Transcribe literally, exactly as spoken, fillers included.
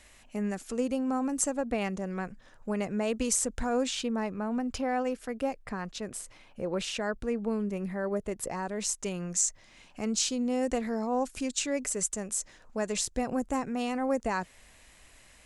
In the fleeting moments of abandonment, when it may be supposed she might momentarily forget conscience, it was sharply wounding her with its adder stings, and she knew that her whole future existence, whether spent with that man or without,